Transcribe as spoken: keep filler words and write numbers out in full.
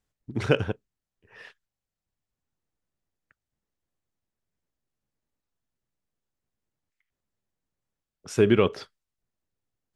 Sebirot.